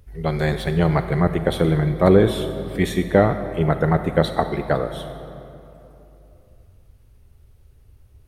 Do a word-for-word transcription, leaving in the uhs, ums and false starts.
donde enseñó matemáticas elementales, física y matemáticas aplicadas.